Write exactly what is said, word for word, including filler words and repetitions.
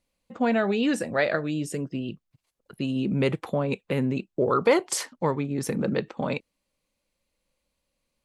point are we using, right? Are we using the the midpoint in the orbit, or are we using the midpoint